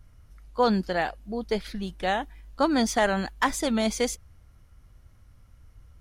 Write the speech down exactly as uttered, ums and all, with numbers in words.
contra Buteflika comenzaron hace meses